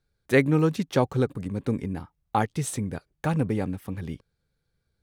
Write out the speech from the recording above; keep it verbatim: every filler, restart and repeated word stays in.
Technology ꯆꯥꯎꯈꯠꯂꯛꯄꯒꯤ ꯃꯇꯨꯡ ꯏꯟꯅ ꯑꯥꯔꯇꯤꯁꯁꯤꯡꯗ ꯀꯥꯟꯅꯕ ꯌꯥꯝꯅ ꯐꯪꯍꯜꯂꯤ꯫